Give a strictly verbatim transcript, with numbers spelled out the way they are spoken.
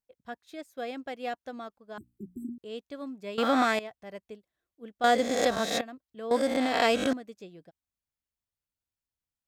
ഭക്ഷ്യ സ്വയം പര്യാപ്തമാക്കുക, ഏറ്റവും ജൈവമായ തരത്തിൽ ഉൽപ്പാദിപ്പിച്ച ഭക്ഷണം ലോകത്തിന് കയറ്റുമതി ചെയ്യുക.